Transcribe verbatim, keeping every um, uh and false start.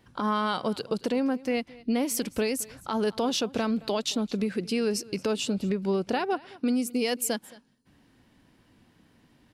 А от отримати не сюрприз, але то, що прям точно тобі хотілося і точно тобі було треба, мені здається,